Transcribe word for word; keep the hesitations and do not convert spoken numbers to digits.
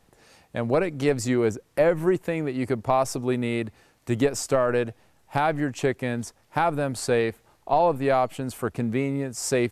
And what it gives you is everything that you could possibly need to get started, have your chickens, have them safe, all of the options for convenience, safety,